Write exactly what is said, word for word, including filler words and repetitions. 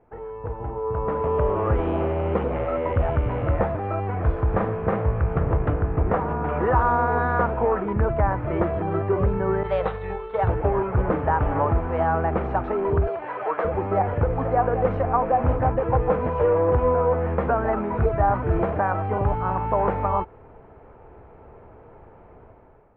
La colline cassée qui domine les superpolluent l'atmosphère, l'air est chargé de poussière, de poussière de déchets organiques en décomposition dans les milliers d'habitations en tôle.